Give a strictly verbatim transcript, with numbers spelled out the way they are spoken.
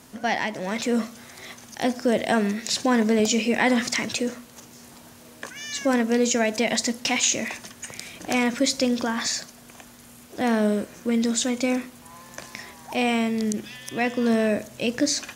But I don't want to. I could um, spawn a villager here. I don't have time to. Spawn a villager right there as the cashier. And I put stained glass uh, windows right there. And regular acres.